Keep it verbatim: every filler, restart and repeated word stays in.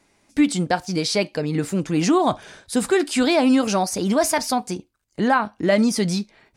Pute une partie d'échecs comme ils le font tous les jours, sauf que le curé a une urgence et il doit s'absenter. Là, l'ami se dit